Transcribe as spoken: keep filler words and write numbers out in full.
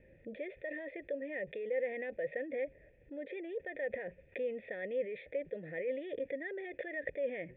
जिस तरह से तुम्हें अकेला रहना पसंद है, मुझे नहीं पता था कि इंसानी रिश्ते तुम्हारे लिए इतना महत्व रखते हैं।